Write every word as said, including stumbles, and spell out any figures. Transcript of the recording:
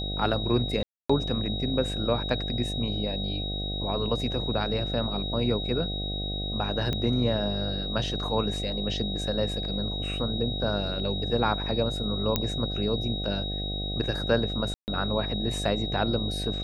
على مرونتي، يعني أول تمرينتين بس اللي هو احتجت جسمي يعني وعضلاتي تاخد عليها فاهم على المية وكده. بعدها الدنيا مشت خالص، يعني مشت بسلاسة كمان، خصوصا ان انت لو بتلعب حاجة مثلا اللي هو جسمك رياضي انت بتختلف مثلا عن واحد لسه عايز يتعلم من الصفر.